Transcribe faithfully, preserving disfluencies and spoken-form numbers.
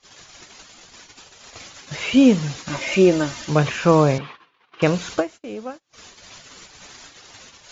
Афина, Афина, большое. Всем спасибо.